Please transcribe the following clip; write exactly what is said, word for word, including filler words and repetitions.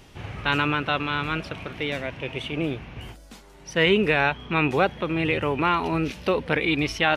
tanaman-tanaman seperti yang ada di sini, sehingga membuat pemilik rumah untuk berinisiatif